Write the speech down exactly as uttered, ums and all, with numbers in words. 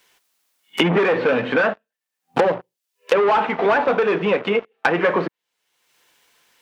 Interessante, né? Bom, eu acho que com essa belezinha aqui, a gente vai conseguir